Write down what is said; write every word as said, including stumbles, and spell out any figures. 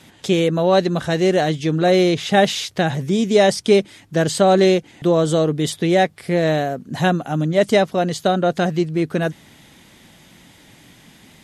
که مواد مخدر از جمله شش تهدیدی است که در سال دو هزار و بیست و یک هم امنیت افغانستان را تهدید می‌کند.